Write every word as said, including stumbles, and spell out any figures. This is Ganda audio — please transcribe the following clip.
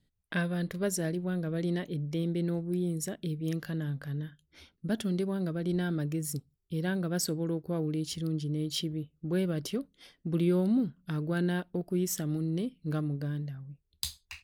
Abantu bazaalibwa nga balina eddembe n'obuyinza ebyenkanankana. Batondebwa nga balina amagezi era nga basobola okwawula ekirungi n'ekibi. Bwe batyo buli omu agwana okuyisa munne nga muganda we.